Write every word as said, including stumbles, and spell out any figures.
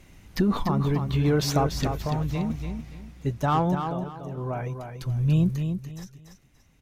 Two hundred years after founding, the Dawn got the right to mint